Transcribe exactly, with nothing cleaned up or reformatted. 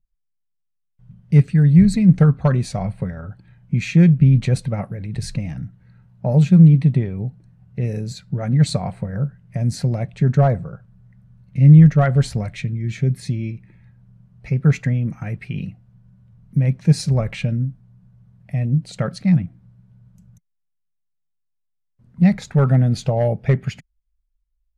If you're using third-party software, you should be just about ready to scan. All you'll need to do is run your software and select your driver. In your driver selection, you should see PaperStream I P. Make the selection and start scanning. Next, we're going to install PaperStream.